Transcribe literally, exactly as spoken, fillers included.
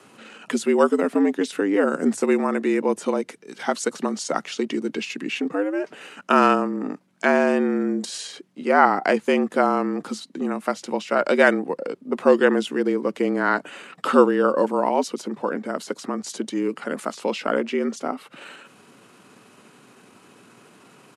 because we work with our filmmakers for a year. And so we want to be able to like have six months to actually do the distribution part of it. Um, and yeah, I think, um, cause you know, festival strat, again, the program is really looking at career overall. So it's important to have six months to do kind of festival strategy and stuff.